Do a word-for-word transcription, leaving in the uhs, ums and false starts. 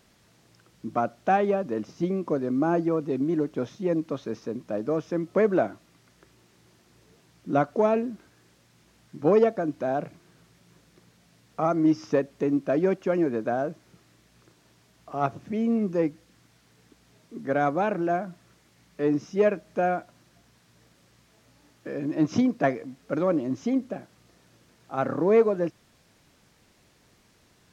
Batalla del cinco de mayo de mil ochocientos sesenta y dos en Puebla, la cual voy a cantar a mis setenta y ocho años de edad, a fin de grabarla en cierta, en, en cinta, perdón, en cinta, a ruego del